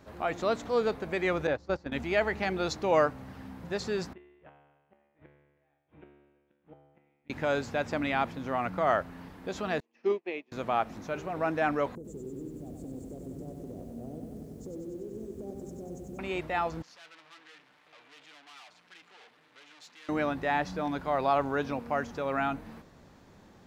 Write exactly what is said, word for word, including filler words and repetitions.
All right, so let's close up the video with this. Listen, if you ever came to the store, this is the, because that's how many options are on a car. This one has two pages of options, so I just want to run down real quick. twenty-eight thousand seven hundred original miles, pretty cool. Original steering wheel and dash still in the car, a lot of original parts still around.